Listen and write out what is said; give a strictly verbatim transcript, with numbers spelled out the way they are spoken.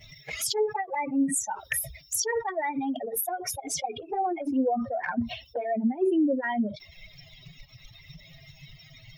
Certified Lightning socks. Certified Lightning are the socks that strike everyone as you walk around. They're an amazing design which